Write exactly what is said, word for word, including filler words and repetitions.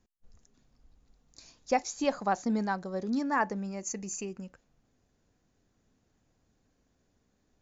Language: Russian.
я всех вас имена говорю не надо менять собеседник